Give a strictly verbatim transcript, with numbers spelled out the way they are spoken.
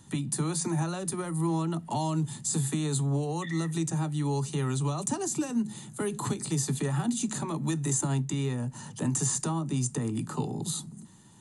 speak to us, and hello to everyone on Sophia's ward. Lovely to have you all here as well. Tell us then very quickly, Sophia, how did you come up with this idea then to start these daily calls?